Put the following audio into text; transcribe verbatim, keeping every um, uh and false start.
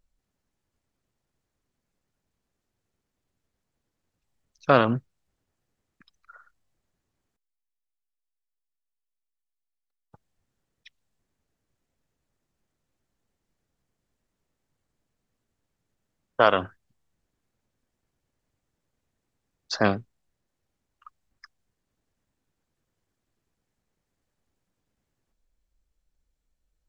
Claro. Claro, sí,